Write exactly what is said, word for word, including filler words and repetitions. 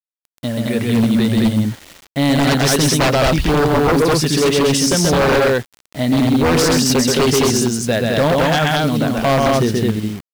and a good human being. And I just think about people who are in those situations similar and even worse in certain cases that don't have, you know, that positivity.